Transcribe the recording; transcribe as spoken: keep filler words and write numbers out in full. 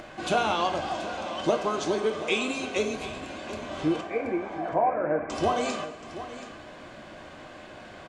Town. Clippers lead it eighty-eight to eighty. Carter has twenty.